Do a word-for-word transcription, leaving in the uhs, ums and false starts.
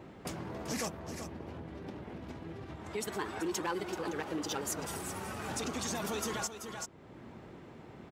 Wake up! Wake up! Here's the plan. We need to rally the people and direct them into Jalous Square. Taking pictures now before they tear gas.